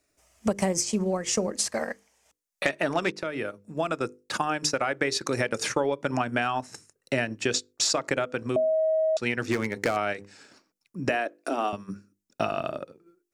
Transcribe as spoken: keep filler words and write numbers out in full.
because she wore a short skirt. And, and let me tell you, one of the times that I basically had to throw up in my mouth and just suck it up and move, interviewing a guy that um, uh,